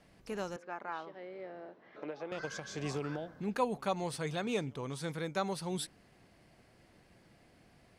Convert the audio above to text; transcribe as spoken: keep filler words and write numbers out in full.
Quedó desgarrado. Nunca buscamos aislamiento, nos enfrentamos a un